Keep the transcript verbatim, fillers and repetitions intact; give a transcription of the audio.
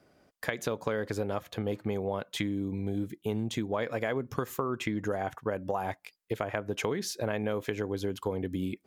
Kitesail Cleric is enough to make me want to move into white. Like I would prefer to draft red black if I have the choice, and I know Fissure Wizard's going to be